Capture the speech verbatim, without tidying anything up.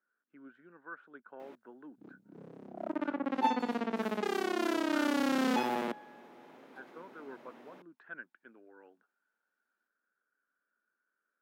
He was universally called the Lute. As though there were but one lieutenant in the world.